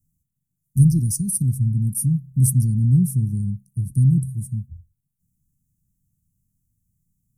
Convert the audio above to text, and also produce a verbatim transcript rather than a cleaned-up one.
Wenn Sie das Haustelefon benutzen, müssen Sie eine Null vorwählen, auch bei Notrufen.